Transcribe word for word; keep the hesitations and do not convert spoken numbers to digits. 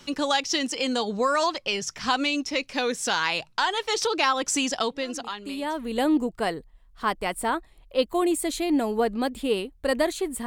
collections in the world is coming to Kosai. Unofficial Galaxies opens on May. Vilangukal हा त्याचा एकोणीसशे नव्वद मध्ये प्रदर्शित